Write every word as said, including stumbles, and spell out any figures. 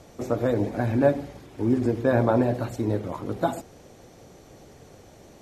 غير مؤهلة ويلزم فيها معناها تحسينات أخرى.